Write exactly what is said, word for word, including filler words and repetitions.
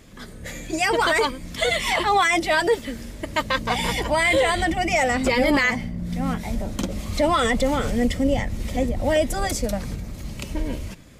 也忘，我忘车上的，忘车上的充电了。见着难，真忘了，真忘了，真忘了那充电了，开去，我也走着去了。